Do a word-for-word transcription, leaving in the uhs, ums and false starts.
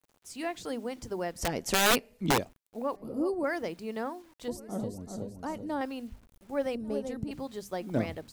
So you actually went to the websites, right? Yeah. What? Who were they? Do you know? Just, I just I, no. I mean, were they major people, just like no. random